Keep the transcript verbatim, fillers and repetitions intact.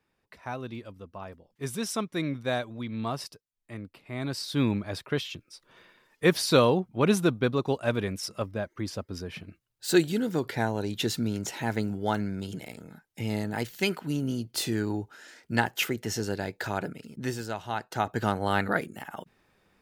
locality of the Bible. Is this something that we must and can assume as Christians? If so, what is the biblical evidence of that presupposition? So univocality just means having one meaning. And I think we need to not treat this as a dichotomy. This is a hot topic online right now.